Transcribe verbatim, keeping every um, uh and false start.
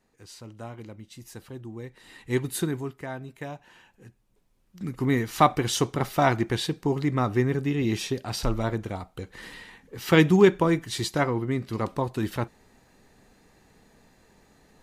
saldare l'amicizia fra i due, eruzione vulcanica eh, come fa per sopraffarli, per seppurli, ma venerdì riesce a salvare Draper. Fra i due poi ci sta ovviamente un rapporto di fratellanza